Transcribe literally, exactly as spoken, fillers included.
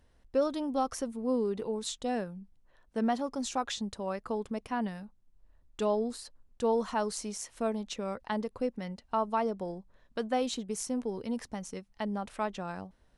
Building blocks of wood or stone, the metal construction toy called Meccano. Dolls, doll houses, furniture, and equipment are valuable, but they should be simple, inexpensive, and not fragile.